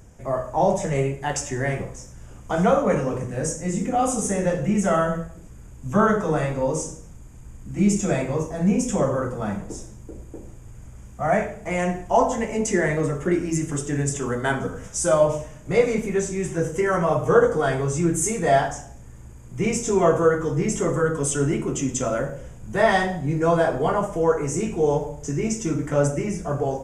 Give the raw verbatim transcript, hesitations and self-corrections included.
are alternating exterior angles. Another way to look at this is you could also say that these are vertical angles, these two angles, and these two are vertical angles. All right, and alternate interior angles are pretty easy for students to remember. So maybe if you just use the theorem of vertical angles, you would see that these two are vertical, these two are vertical, so they're equal to each other. Then you know that one oh four is equal to these two because these are both